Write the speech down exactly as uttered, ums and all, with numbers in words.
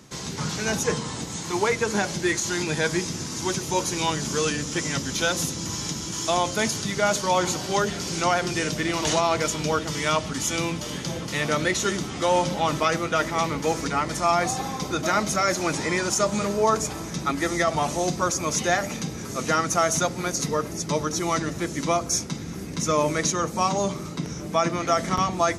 And that's it. The weight doesn't have to be extremely heavy. So what you're focusing on is really picking up your chest. Um, thanks to you guys for all your support. You know I haven't did a video in a while. I got some more coming out pretty soon. And uh, make sure you go on bodybuilding dot com and vote for Dymatize. If the Dymatize wins any of the supplement awards, I'm giving out my whole personal stack of Dymatize supplements. It's worth over two hundred fifty bucks. So make sure to follow bodybuilding dot com, like,